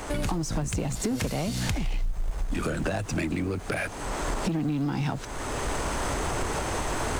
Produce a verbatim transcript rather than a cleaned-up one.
Almost was the stupid, eh? You learned that to make me look bad. You don't need my help.